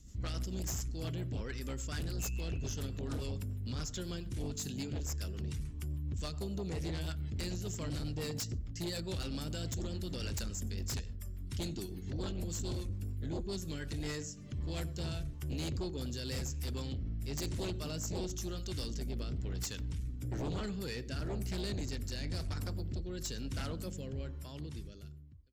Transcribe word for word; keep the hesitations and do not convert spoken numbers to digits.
প্রাথমিক স্কোয়াডের পর এবার ফাইনাল স্কোয়াড ঘোষণা করল mastermind coach Lionel Scaloni. Facundo Medina, Enzo Fernandez, Thiago Almada চূড়ান্ত দলে চান্স পেয়েছে, কিন্তু Juan মোসো, Lucas Martinez, কোয়ার্তা, Nico Gonzalez এবং এজেকিয়েল পালাসিওস চূড়ান্ত দল থেকে বাদ পড়েছেন। রোমার হয়ে দারুণ খেলে নিজের জায়গা পাকাপোক্ত করেছেন তারকা ফরওয়ার্ড পাওলো দিবালা।